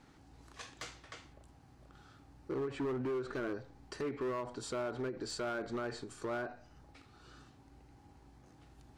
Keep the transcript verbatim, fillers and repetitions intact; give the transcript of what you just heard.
Then what you want to do is kind of taper off the sides, make the sides nice and flat.